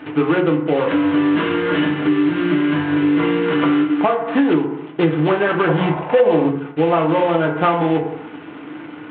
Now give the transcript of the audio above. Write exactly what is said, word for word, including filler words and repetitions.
the rhythm for it. Part two is whenever he's singing, will I roll in a tumble